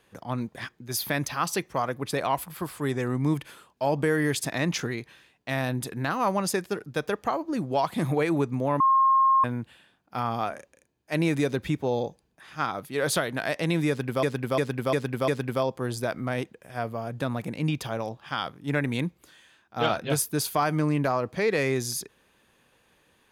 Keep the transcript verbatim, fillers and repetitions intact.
on this fantastic product, which they offered for free. They removed all barriers to entry. And now I want to say that they're, that they're probably walking away with more than uh, any of the other people have. You know, sorry, no, any of the other, develop, other, develop, other, develop, other, develop, other developers that might have uh, done like an indie title have. You know what I mean? Uh, yeah, yeah. This this five million dollars payday is